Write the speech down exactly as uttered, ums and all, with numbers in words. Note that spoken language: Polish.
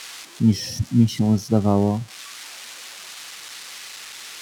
niż mi się zdawało.